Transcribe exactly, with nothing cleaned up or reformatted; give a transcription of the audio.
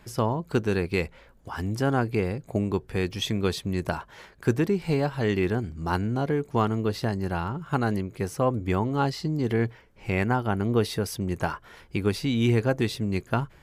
그래서 그들에게 완전하게 공급해 주신 것입니다. 그들이 해야 할 일은 만나를 구하는 것이 아니라 하나님께서 명하신 일을 해나가는 것이었습니다. 이것이 이해가 되십니까?